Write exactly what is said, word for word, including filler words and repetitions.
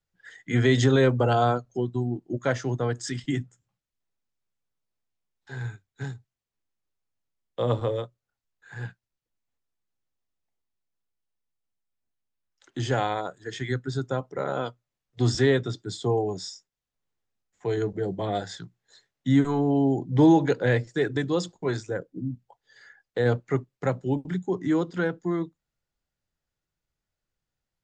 Em vez de lembrar quando o cachorro tava te seguindo. Aham. Já, já cheguei a apresentar para duzentas pessoas, foi o meu máximo. E o do lugar, é, que tem, tem duas coisas, né? Um é para público e outro é por